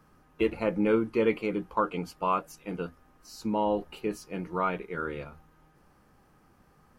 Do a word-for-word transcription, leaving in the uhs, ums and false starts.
It had no dedicated parking spots and a small kiss and ride area.